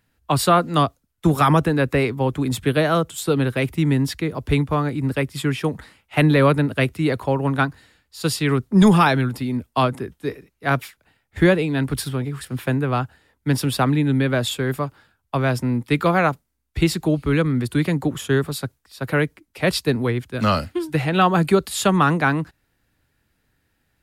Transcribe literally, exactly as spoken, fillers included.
Og så når du rammer den der dag, hvor du er inspireret, du sidder med det rigtige menneske og pingponger i den rigtige situation, han laver den rigtige akkordrundgang, så siger du, nu har jeg melodien. Og det, det, jeg har hørt en eller anden på et tidspunkt, jeg kan ikke huske, hvad fanden det var, men som sammenlignede med at være surfer, og være sådan, det kan godt være, der er pisse gode bølger, men hvis du ikke er en god surfer, så, så kan du ikke catch den wave der. Nej. Så det handler om at have gjort det så mange gange.